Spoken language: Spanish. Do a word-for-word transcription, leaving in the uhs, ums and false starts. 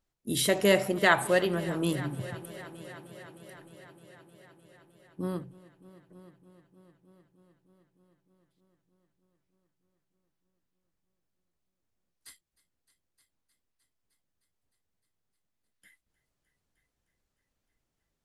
Y ya queda gente afuera y no es lo mismo. Mm.